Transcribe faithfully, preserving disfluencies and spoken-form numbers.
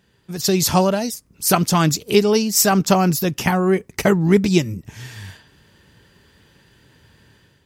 overseas holidays, sometimes Italy, sometimes the Car- Caribbean.